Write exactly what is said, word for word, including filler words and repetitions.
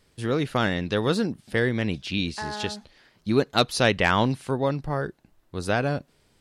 It was really fun, and there wasn't very many G's. It's uh, just you went upside down for one part. Was that it?